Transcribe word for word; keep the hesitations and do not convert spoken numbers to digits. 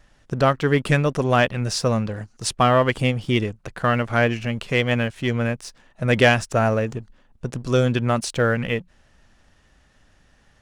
The doctor rekindled the light in the cylinder. The spiral became heated. The current of hydrogen came in in a few minutes, and the gas dilated, but the balloon did not stir an inch.